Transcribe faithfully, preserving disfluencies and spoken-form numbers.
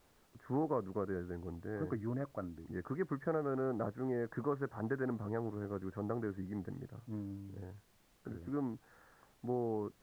주어가 누가 돼야 되는 건데. 그러니까 윤핵관들. 예, 그게 불편하면은 나중에 그것에 반대되는 방향으로 해가지고 전당대회에서 이기면 됩니다. 음. 예. 지금 뭐